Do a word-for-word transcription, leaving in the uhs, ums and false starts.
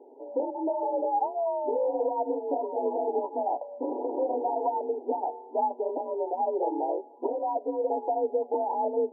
When I do that, soldier boy, I